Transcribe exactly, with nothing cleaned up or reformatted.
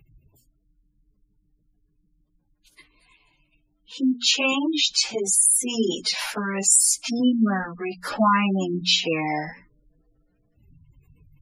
He changed his seat for a steamer reclining chair.